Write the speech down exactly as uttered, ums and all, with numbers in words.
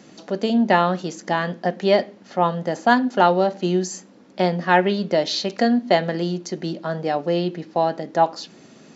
putting down his gun, appeared from the sunflower fields and hurried the shaken family to be on their way before the dogs